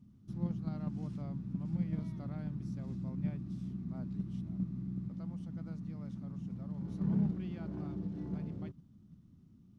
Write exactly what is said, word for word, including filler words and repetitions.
Сложная работа, но мы ее стараемся выполнять на отлично. Потому что когда сделаешь хорошую дорогу, самому приятно, а не по...